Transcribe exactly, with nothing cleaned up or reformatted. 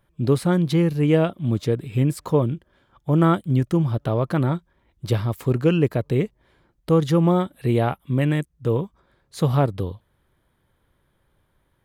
ᱫᱳᱥᱟᱱᱡᱮᱨ ᱨᱮᱭᱟᱜ ᱢᱩᱪᱟᱹᱫ ᱦᱤᱸᱥ ᱠᱷᱚᱱ ᱚᱱᱟ ᱧᱩᱛᱩᱢ ᱦᱟᱛᱟᱣ ᱟᱠᱟᱱᱟ, ᱡᱟᱦᱟᱸ ᱯᱷᱩᱨᱜᱟᱹᱞ ᱞᱮᱠᱟᱛᱮ ᱛᱚᱨᱡᱚᱢᱟ ᱨᱮᱭᱟᱜ ᱢᱮᱱᱮᱫ ᱫᱚ ᱥᱳᱣᱦᱟᱫᱨᱚ ᱾